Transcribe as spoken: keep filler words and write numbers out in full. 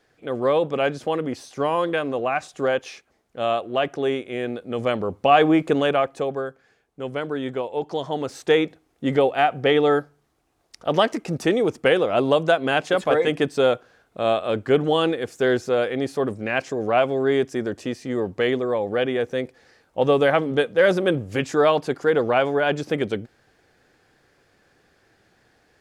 in a row, but I just want to be strong down the last stretch, uh, likely in November. Bye week in late October. November, you go Oklahoma State. You go at Baylor. I'd like to continue with Baylor. I love that matchup. I think it's a uh, a good one. If there's uh, any sort of natural rivalry, it's either T C U or Baylor already, I think. Although there haven't been, there hasn't been vitriol to create a rivalry. I just think it's a